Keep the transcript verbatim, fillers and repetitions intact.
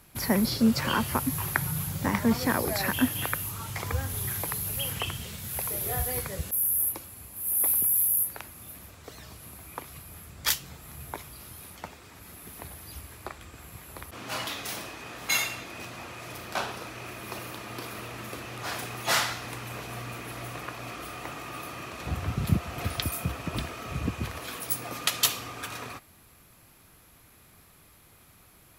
晨曦茶坊来喝下午茶。